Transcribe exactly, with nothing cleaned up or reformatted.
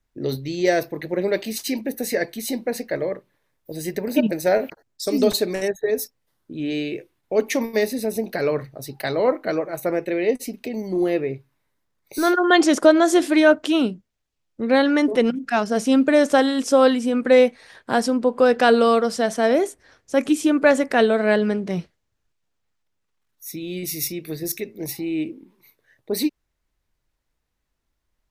los días, porque por ejemplo aquí siempre está, haci- aquí siempre hace calor. O sea, si te pones a Sí, pensar, sí, son sí. doce meses y ocho meses hacen calor, así calor, calor, hasta me atrevería a decir que nueve. No, no manches, ¿cuándo hace frío aquí? Realmente nunca, o sea, siempre sale el sol y siempre hace un poco de calor, o sea, ¿sabes? O sea, aquí siempre hace calor realmente. Sí, sí, sí, pues es que sí, pues sí,